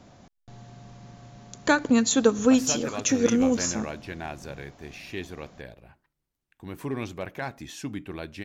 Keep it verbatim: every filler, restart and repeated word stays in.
Как мне отсюда выйти? Я хочу вернуться. Come furono sbarcati, subito la